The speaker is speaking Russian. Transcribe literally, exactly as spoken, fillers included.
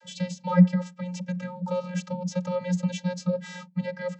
Здесь маркер, в принципе, ты указываешь, что вот с этого места начинается у меня граф.